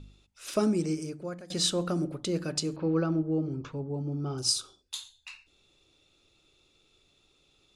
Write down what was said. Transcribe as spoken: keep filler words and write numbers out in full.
Famire ekwata kisooka mu kuteekateeka obulamu bw'omuntu obw'omu maaso.